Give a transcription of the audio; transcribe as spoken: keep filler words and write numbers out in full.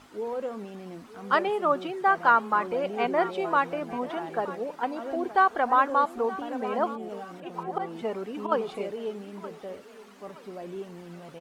અને રોજિંદા કામ માટે એનર્જી માટે ભોજન કરવું અને પૂરતા પ્રમાણમાં પ્રોટીન મેળવવું એ ખૂબ જ જરૂરી હોય છે.